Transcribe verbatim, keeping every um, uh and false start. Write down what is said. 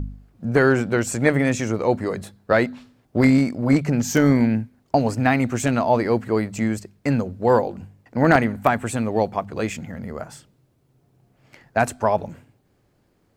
there's there's significant issues with opioids, right? We we consume almost ninety percent of all the opioids used in the world, and we're not even five percent of the world population here in the U S. That's a problem.